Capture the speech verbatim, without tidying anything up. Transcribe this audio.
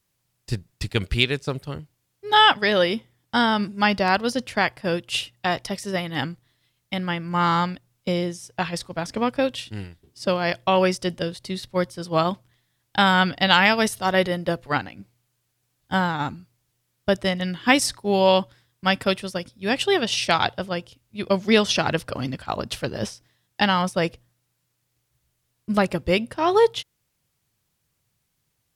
to to compete at some time? Not really. Um, my dad was a track coach at Texas A and M, and my mom is a high school basketball coach. Mm. So I always did those two sports as well. Um, and I always thought I'd end up running. Um, but then in high school, my coach was like, you actually have a shot of like, you, a real shot of going to college for this. And I was like, like a big college?